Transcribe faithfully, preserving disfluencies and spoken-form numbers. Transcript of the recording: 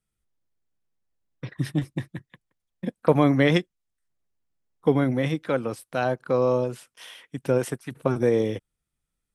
Como en México, como en México, los tacos y todo ese tipo de